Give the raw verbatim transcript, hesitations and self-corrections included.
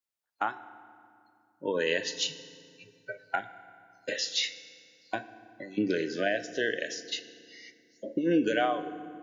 tá? Oeste, tá? Este, tá? Em inglês, Wester, Este. Um grau